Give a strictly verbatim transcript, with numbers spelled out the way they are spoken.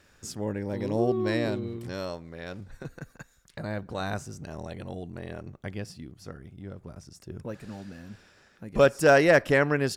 this morning like an Ooh. old man. Oh, man. And I have glasses now like an old man. I guess you, sorry, you have glasses too. Like an old man. I guess. But uh, yeah, Cameron is